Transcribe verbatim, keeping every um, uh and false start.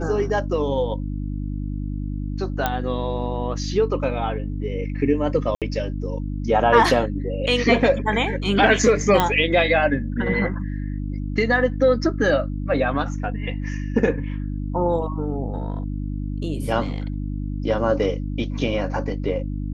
沿いだと、ちょっとあのー、塩とかがあるんで、車とか置いちゃうとやられちゃうんで。塩害的なね。塩害的な。そうそうそう、塩害があるんで。ってなると、ちょっと、まあ、山っすかね。おー、いいですね。山、山で一軒家建てて、